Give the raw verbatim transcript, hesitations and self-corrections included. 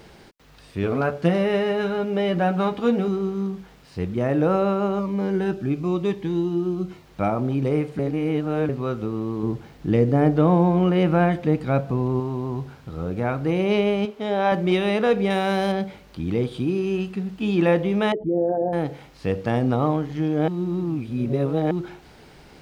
Sur la terre, mesdames d'entre nous, c'est bien l'homme le plus beau de tout. Parmi les fleurs, les oiseaux, les dindons, les vaches, les crapauds. Regardez, admirez-le bien, qu'il est chic, qu'il a du maintien. C'est un ange, un